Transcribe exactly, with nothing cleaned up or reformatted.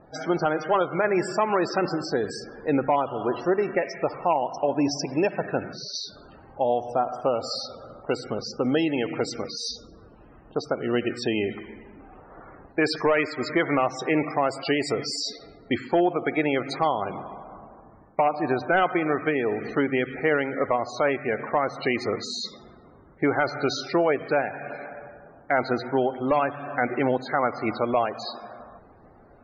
And it's one of many summary sentences in the Bible which really gets to the heart of the significance of that first Christmas, the meaning of Christmas. Just let me read it to you. This grace was given us in Christ Jesus before the beginning of time, but it has now been revealed through the appearing of our Saviour, Christ Jesus, who has destroyed death and has brought life and immortality to light.